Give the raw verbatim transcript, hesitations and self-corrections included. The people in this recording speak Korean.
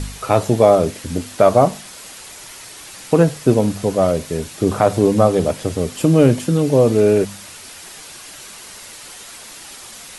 가수가 이렇게 묶다가 포레스트 검프가 이제 그 가수 음악에 맞춰서 춤을 추는 거를